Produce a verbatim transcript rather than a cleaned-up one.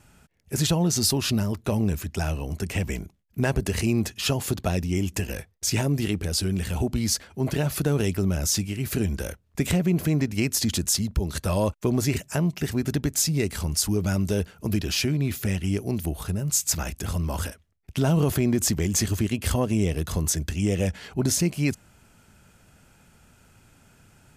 Es ist alles so schnell gegangen für Laura und Kevin. Neben dem Kind arbeiten beide Eltern. Sie haben ihre persönlichen Hobbys und treffen auch regelmässig ihre Freunde. Der Kevin findet, jetzt ist der Zeitpunkt da, wo man sich endlich wieder der Beziehung kann zuwenden und wieder schöne Ferien und Wochenende das Zweite kann machen. Die Laura findet, sie will sich auf ihre Karriere konzentrieren und es sei jetzt